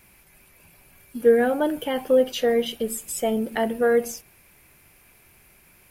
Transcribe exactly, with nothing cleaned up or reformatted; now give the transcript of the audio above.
The Roman Catholic church is Saint Edward's.